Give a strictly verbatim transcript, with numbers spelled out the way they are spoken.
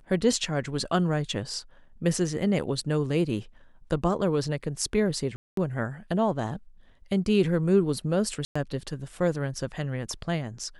Her discharge was unrighteous. Missus Innitt was no lady. The butler was in a conspiracy to ruin her, and all that. Indeed, her mood was most receptive to the furtherance of Henriette's plans.